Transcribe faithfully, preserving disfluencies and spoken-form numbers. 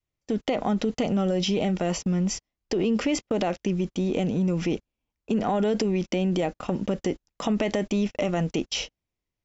to tap onto technology advancements to increase productivity and innovate in order to retain their competi- competitive advantage.